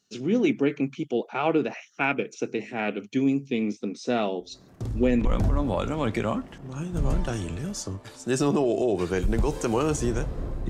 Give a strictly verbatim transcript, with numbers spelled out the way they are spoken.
is really breaking people out of the habits that they had of doing things themselves. When Hvordan var det? Var det ikke rart? Nei, det var deilig, altså. Det er sånn overveldende godt, det må jeg si det.